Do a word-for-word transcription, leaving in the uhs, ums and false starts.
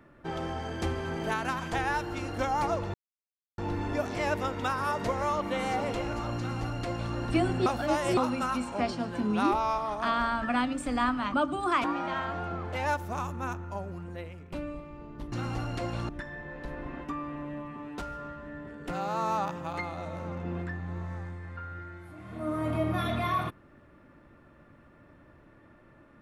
that I have you, girl. You're ever my world. Philippines will always be special to me. Uh, maraming salamat. Mabuhay! Ever my only love.